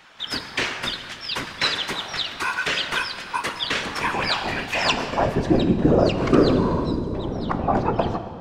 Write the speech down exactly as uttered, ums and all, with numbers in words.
Now in home and family life is going to be good.